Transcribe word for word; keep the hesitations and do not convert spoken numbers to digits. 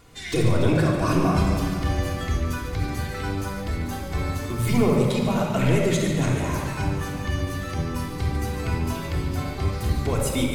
Te mănâncă palma? Vino în echipa Redeșteptarea. Poți fi